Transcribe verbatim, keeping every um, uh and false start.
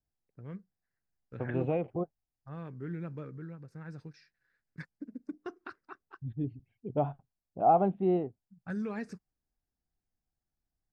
تمام. طب ده فالحلو، زي الفل. اه بيقول له لا بقى- بيقول له لا بس انا عايز اخش. راح عمل فيه ايه؟ قال له عايز تخش؟